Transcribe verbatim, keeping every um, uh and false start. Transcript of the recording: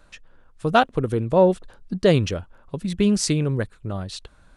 for that would have involved the danger of his being seen and recognized.